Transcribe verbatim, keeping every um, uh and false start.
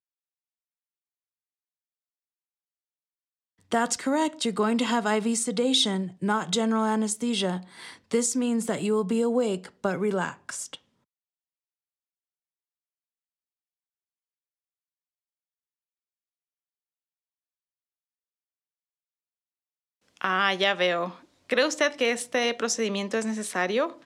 That's correct. You're going to have I V sedation, not general anesthesia. This means that you will be awake but relaxed. Ah, ya veo. ¿Cree usted que este procedimiento es necesario?